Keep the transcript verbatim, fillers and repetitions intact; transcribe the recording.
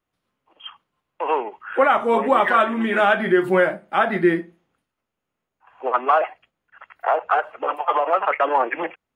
Ó là kó bú àfáà Lumi náà á dìde fún ẹ, á dìde. Wàláì, bàbá náà ṣàmọ̀ ìlú.